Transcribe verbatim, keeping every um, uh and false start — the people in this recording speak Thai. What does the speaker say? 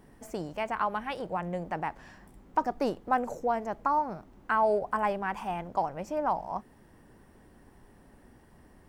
สีแกจะเอามาให้อีกวันหนึ่งแต่แบบปกติมันควรจะต้องเอาอะไรมาแทนก่อนไม่ใช่หรอ